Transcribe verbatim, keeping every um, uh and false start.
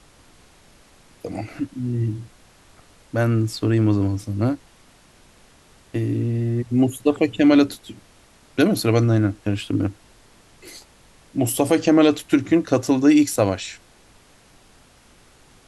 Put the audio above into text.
Tamam. Ee, Ben sorayım o zaman sana. Ee, Mustafa Kemal Atatürk. Değil mi? Sıra bende, aynen. Karıştırmıyorum. Mustafa Kemal Atatürk'ün katıldığı ilk savaş.